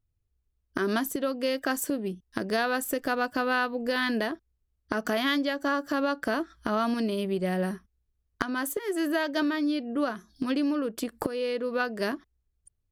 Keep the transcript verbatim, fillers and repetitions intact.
amasiro g'e Kasubi ag'aba Ssekabaka ba Buganda, akayanja ka Kabaka awamu n'ebirala. Amasinzizo agamanyiddwa mulimu Lutikko y'e Lubaga,